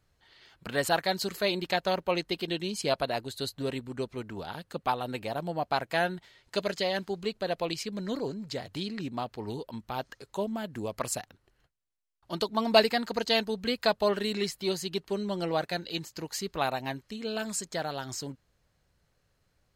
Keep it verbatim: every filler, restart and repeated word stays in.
Berdasarkan survei Indikator Politik Indonesia pada Agustus dua ribu dua puluh dua, Kepala Negara memaparkan kepercayaan publik pada polisi menurun jadi lima puluh empat koma dua persen. Untuk mengembalikan kepercayaan publik, Kapolri Listio Sigit pun mengeluarkan instruksi pelarangan tilang secara langsung